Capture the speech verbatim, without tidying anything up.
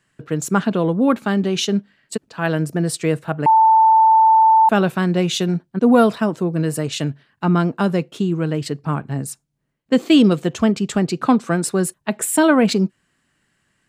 the Prince Mahidol Award Foundation, to Thailand's Ministry of Public Fellow Foundation, and the World Health Organization, among other key related partners. The theme of the twenty twenty conference was Accelerating